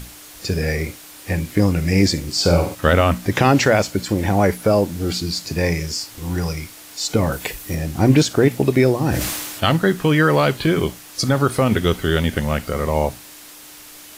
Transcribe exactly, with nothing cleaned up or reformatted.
today and feeling amazing. So right on. The contrast between how I felt versus today is really stark, and I'm just grateful to be alive. I'm grateful you're alive too. It's never fun to go through anything like that at all.